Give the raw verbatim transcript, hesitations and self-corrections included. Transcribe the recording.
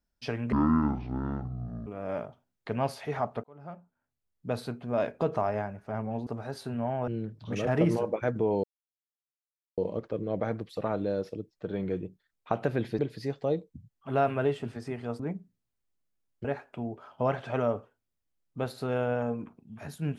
شرنجة كأنها صحيحة بتاكلها، بس بتبقى قطع يعني، فاهم قصدي؟ بحس ان هو مم. مش انا اكتر نوع هريسة. بحبه اكتر نوع بحبه بصراحه اللي هي سلطه الرنجه دي. حتى في الفسيخ الفسيخ طيب. لا ماليش في الفسيخ يا قصدي. ريحته هو ريحته حلوة أوي، بس آه، بحس ان